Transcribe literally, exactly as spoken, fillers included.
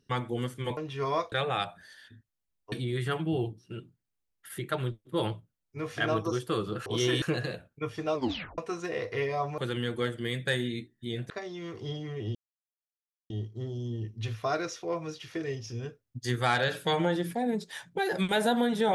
uma goma, uma mandioca lá. E o jambu. Fica muito bom. No É final muito das, gostoso. ou E aí, seja, no final das contas é, é a coisa meio gosmenta e, e entra mandioca em, em- em- em- de várias formas diferentes, né? de várias formas diferentes. Mas, mas a mandioca.